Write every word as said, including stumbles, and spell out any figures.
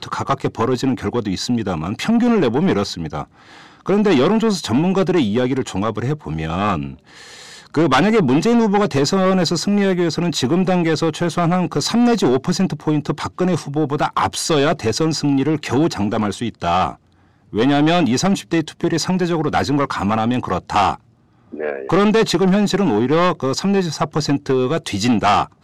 가깝게 벌어지는 결과도 있습니다만 평균을 내보면 이렇습니다. 그런데 여론조사 전문가들의 이야기를 종합을 해보면 그 만약에 문재인 후보가 대선에서 승리하기 위해서는 지금 단계에서 최소한 한 그 삼 내지 오 퍼센트 포인트 박근혜 후보보다 앞서야 대선 승리를 겨우 장담할 수 있다. 왜냐하면 이십, 삼십 대의 투표율이 상대적으로 낮은 걸 감안하면 그렇다. 네, 네. 그런데 지금 현실은 오히려 그 삼 내지 사 퍼센트가 뒤진다.